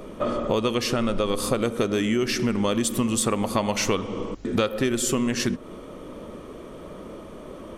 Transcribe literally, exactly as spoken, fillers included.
او دغه شان دغه خلک د یو شمېر مالي ستونزو سره مخامخ شول. دا تېرې څو میاشتې